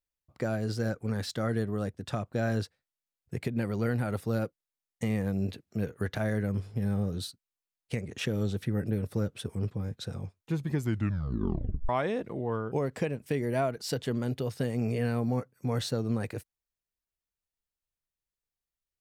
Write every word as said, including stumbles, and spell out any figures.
guys that when I started were like the top guys. They could never learn how to flip, and it retired them. You know, it was, can't get shows if you weren't doing flips at one point. So just because they didn't try it, or or couldn't figure it out. It's such a mental thing, you know, more more so than like a